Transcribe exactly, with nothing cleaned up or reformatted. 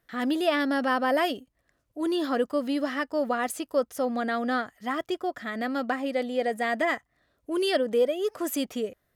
हामीले आमाबाबालाई उनीहरूको विवाहको वार्षिकोत्सव मनाउन रातीको खानामा बाहिर लिएर जाँदा उनीहरू धेरै खुसी थिए।